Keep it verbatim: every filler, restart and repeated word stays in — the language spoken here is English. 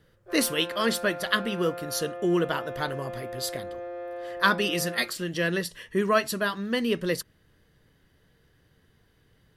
This week I spoke to Abby Wilkinson all about the Panama Papers scandal. Abby is an excellent journalist who writes about many a political